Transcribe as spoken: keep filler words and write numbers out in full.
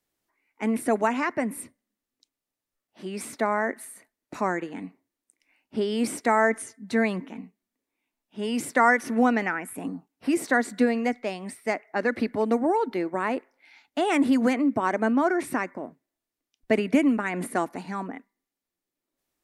And so what happens? He starts partying. He starts drinking. He starts womanizing. He starts doing the things that other people in the world do, right? And he went and bought him a motorcycle. But he didn't buy himself a helmet.